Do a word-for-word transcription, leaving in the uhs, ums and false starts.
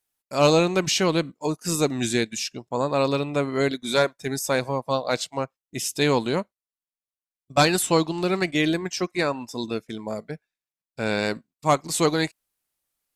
Aralarında bir şey oluyor. O kız da müziğe düşkün falan. Aralarında böyle güzel bir temiz sayfa falan açma isteği oluyor. Bence soygunların ve gerilimin çok iyi anlatıldığı film abi. Ee, farklı soygun